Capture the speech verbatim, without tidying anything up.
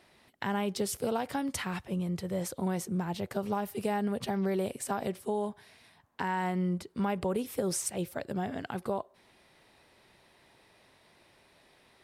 And I just feel like I'm tapping into this almost magic of life again, which I'm really excited for. And my body feels safer at the moment. I've got